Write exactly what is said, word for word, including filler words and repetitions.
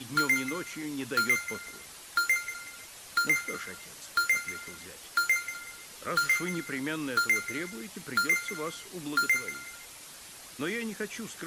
днем ни ночью не дает покоя. Ну что ж, отец, ответил зять, раз уж вы непременно этого требуете, придется вас ублаготворить. Но я не хочу скрывать.